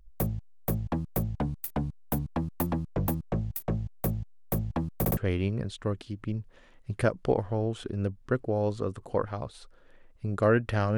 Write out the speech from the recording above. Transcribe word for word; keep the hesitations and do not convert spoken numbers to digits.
trading and storekeeping, and cut potholes in the brick walls of the courthouse. In guarded town